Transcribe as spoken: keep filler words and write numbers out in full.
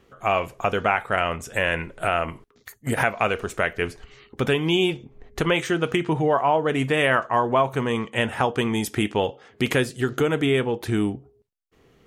of other backgrounds and um, have other perspectives. But they need to make sure the people who are already there are welcoming and helping these people, because you're going to be able to